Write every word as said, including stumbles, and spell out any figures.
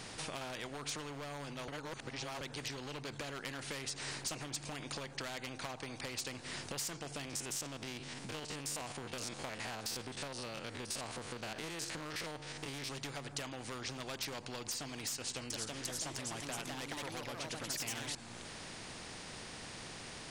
Uh, it works really well in the it gives you a little bit better interface, sometimes point and click, dragging, copying, pasting, those simple things that some of the built-in software doesn't quite have. So Boutel's a, a good software for that. It is commercial. They usually do have a demo version that lets you upload so many systems or, or something like that, and they can put a whole bunch of different scanners.